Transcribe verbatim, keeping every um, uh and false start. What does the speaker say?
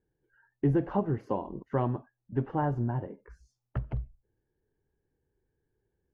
is a cover song from The Plasmatics.